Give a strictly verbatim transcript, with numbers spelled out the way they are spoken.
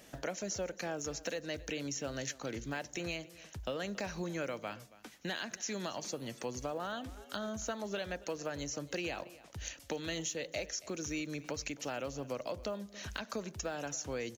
profesorka zo Strednej priemyselnej školy v Martine, Lenka Huňorová. Na akciu ma osobne pozvala a samozrejme pozvanie som prijal. Po menšej exkurzii mi poskytla rozhovor o tom, ako vytvára svoje